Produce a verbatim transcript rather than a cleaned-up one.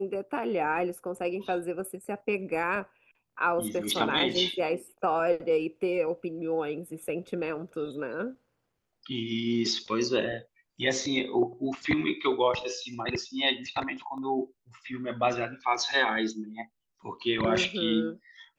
detalhar, eles conseguem fazer você se apegar aos e personagens e à história e ter opiniões e sentimentos, né? Isso, pois é. E assim, o, o filme que eu gosto assim, mais assim, é justamente quando o filme é baseado em fatos reais, né? Porque eu uhum. acho que